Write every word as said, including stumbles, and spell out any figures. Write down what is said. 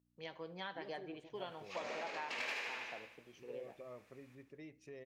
Mia cognata Io che addirittura non cuoce la carne a casa perché dice che... La friggitrice